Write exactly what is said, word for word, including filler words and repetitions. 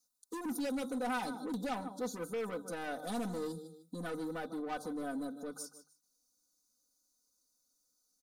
Even if you have nothing to hide. Well, you don't. Just your favorite uh, anime, you know, that you might be watching there on Netflix.